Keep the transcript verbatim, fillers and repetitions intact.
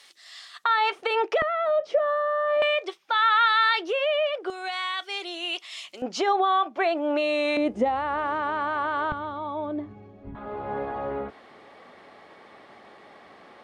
I think I'll try defying gravity, and you won't bring me down.